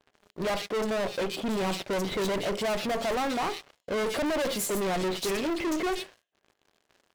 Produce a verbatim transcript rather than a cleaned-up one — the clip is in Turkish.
yaptığımı, etkin yaptığım şeylerin etrafına falan da e, kamera sistemi yerleştirelim. Çünkü